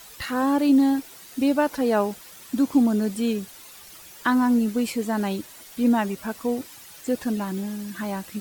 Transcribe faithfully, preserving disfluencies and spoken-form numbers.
थारैनो बे बाथ्रायाव दुखु मोनोदि आं आंनि बैसो जानाय बिमा बिफाखौ जोथोन लानो हायाखै।